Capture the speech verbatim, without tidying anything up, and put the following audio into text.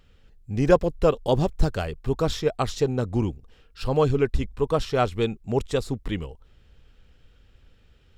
নিরাপত্তার অভাব থাকায় প্রকাশ্যে আসছেন না গুরুং। সময় হলে ঠিক প্রকাশ্যে আসবেন মোর্চা সুপ্রিমো